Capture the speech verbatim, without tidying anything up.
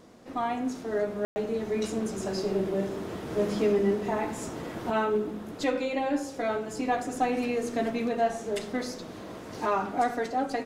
Declines for a variety of reasons associated with, with human impacts. Um, Joe Gatos from the C D O C Society is going to be with us, the first, uh, our first outside